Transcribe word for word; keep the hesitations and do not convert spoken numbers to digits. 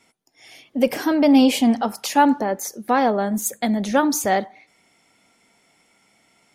The combination of trumpets, violins, and a drum set